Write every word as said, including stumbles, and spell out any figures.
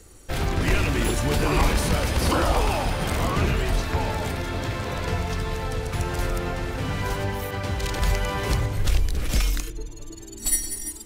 The enemy is within my sights. Our enemies fall.